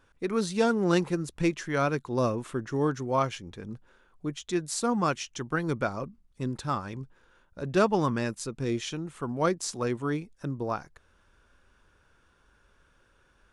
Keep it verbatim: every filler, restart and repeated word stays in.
It was young Lincoln's patriotic love for George Washington which did so much to bring about, in time, a double emancipation from white slavery and black.